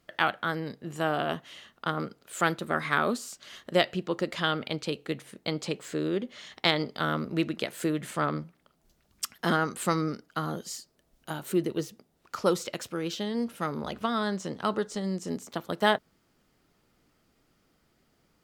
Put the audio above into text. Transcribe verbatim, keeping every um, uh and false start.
out on the um, front of our house that people could come and take good f- and take food, and um, we would get food from um, from uh, uh, food that was close to expiration, from like Vons and Albertsons and stuff like that.